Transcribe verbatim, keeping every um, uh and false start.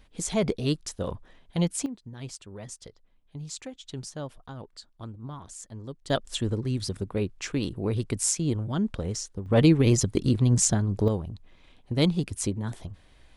His head ached, though, and it seemed nice to rest it, and he stretched himself out on the moss and looked up through the leaves of the great tree, where he could see in one place the ruddy rays of the evening sun glowing, and then he could see nothing.